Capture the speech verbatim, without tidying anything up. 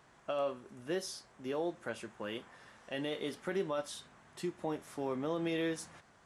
of this, the old pressure plate, and it is pretty much two point four millimeters.